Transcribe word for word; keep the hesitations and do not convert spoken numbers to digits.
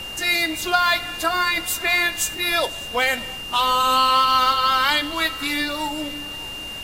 Seems like time stands still when I'm with you.